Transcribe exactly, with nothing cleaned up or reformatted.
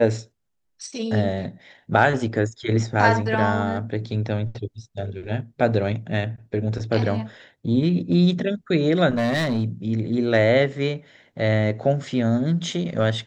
Sim, é, básicas que eles fazem padrão, para né? para quem estão entrevistando, né? Padrões, é, perguntas padrão. É, E, e tranquila, né? E, e- e leve, é, confiante. Eu acho